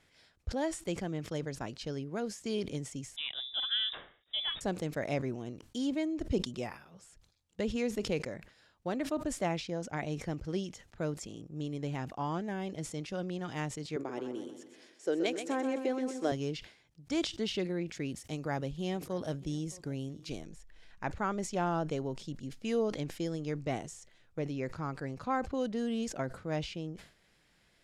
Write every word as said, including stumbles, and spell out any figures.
Plus, they come in flavors like chili roasted and sea something for everyone, even the picky gals. But here's the kicker. Wonderful pistachios are a complete protein, meaning they have all nine essential amino acids your body needs. So next time you're feeling sluggish, ditch the sugary treats and grab a handful of these green gems. I promise y'all they will keep you fueled and feeling your best, whether you're conquering carpool duties or crushing